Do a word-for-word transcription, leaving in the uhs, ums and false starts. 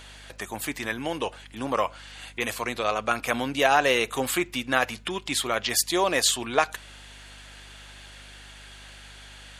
Conflitti nel mondo, il numero viene fornito dalla Banca Mondiale, conflitti nati tutti sulla gestione e sull'acqua